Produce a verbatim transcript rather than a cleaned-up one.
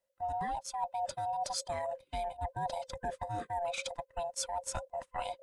The lights had been turned into stone, leaving a body to offer a homage to the prince who had set them free.